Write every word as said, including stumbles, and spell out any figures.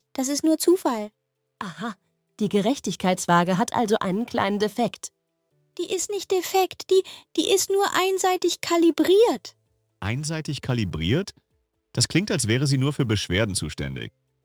Das ist nur Zufall. Aha, die Gerechtigkeitswaage hat also einen kleinen Defekt. Die ist nicht defekt, die, die ist nur einseitig kalibriert. Einseitig kalibriert? Das klingt, als wäre sie nur für Beschwerden zuständig.